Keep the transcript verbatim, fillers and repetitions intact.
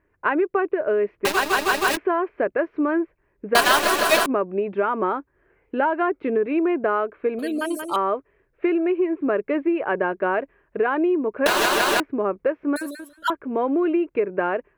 اَمہِ پتہٕ ٲسۍ تِم اَکہٕ ساس سَتس منٛز زنانَن پٮ۪ٹھ مبنی ڈرامہ لاگا چُنری میں داغ فلمہِ منٛز آو فلمہِ ہٕنٛز مرکزی اداکار رانی مکھرجی سٕنٛدِس محبتَس منٛز اکھ معموٗلی کِردار۔